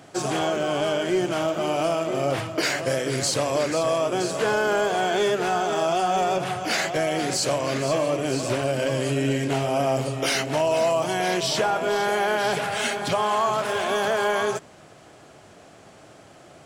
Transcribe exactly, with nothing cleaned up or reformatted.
Zeynep, ey solar Zeynep, ey solar Zeynep, ماه شب تار